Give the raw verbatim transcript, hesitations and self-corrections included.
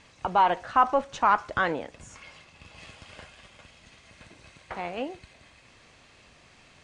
about a cup of chopped onions. Okay.